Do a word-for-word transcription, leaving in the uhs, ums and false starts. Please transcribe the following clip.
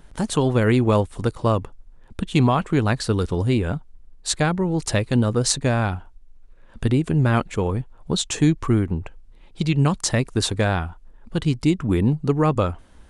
That's all very well for the club, but you might relax a little here. Scarborough will take another cigar. But even Mountjoy was too prudent. He did not take the cigar, but he did win the rubber.